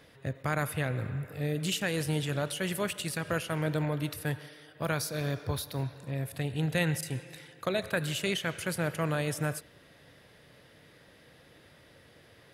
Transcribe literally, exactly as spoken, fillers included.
parafialnym. Dzisiaj jest Niedziela Trzeźwości. Zapraszamy do modlitwy oraz postu w tej intencji. Kolekta dzisiejsza przeznaczona jest na